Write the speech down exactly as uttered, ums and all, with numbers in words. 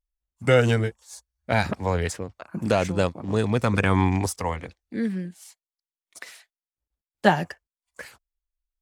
Да, не, ну. А, было весело. Да, да, да. Мы, мы там прям устроили. Угу. Так.